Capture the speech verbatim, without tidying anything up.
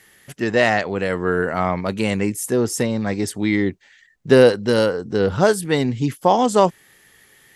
after that, whatever, um, again, they still saying like it's weird. The the the husband, he falls off